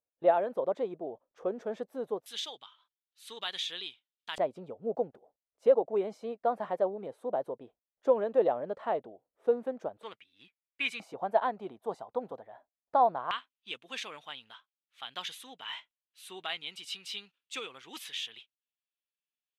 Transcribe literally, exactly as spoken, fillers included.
俩人走到这一步，纯纯是自作自受罢了。苏白的实力，大家已经有目共睹。结果顾妍希刚才还在污蔑苏白作弊，众人对两人的态度纷纷转做了鄙夷。毕竟喜欢在暗地里做小动作的人，到哪也不会受人欢迎的。反倒是苏白，苏白年纪轻轻就有了如此实力。